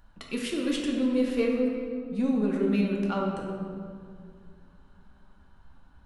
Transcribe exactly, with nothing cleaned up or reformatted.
If you wish to do me a favor, you will remain with Avadar.